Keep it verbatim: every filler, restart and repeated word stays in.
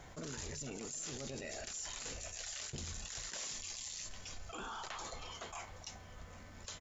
What a magazine. Let's see what it is.